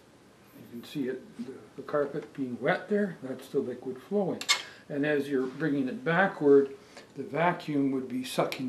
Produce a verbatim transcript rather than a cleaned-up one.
You can see it, the, the carpet being wet there, that's the liquid flowing. And as you're bringing it backward, the vacuum would be sucking